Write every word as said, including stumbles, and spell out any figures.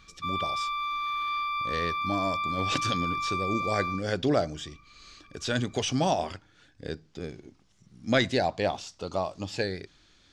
mudas. Et ma, kui me vaatame nüüd seda U kahekümne ühe tulemusi, et see on ju košmaar, et ma ei tea peast, aga noh, see